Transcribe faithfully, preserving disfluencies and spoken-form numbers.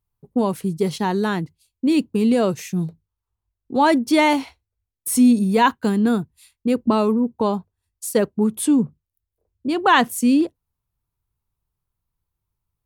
Oòduà of Ìjẹ̀ṣà-Land ní ìpínlẹ̀ Ọ̀ṣun. Wọ́n jẹ́ ti ìyá kan náà nípa orúkọ Sẹ̀pútù. Nígbà tí